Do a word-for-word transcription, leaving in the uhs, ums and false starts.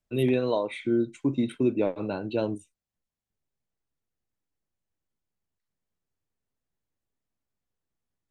那边老师出题出的比较难，这样子。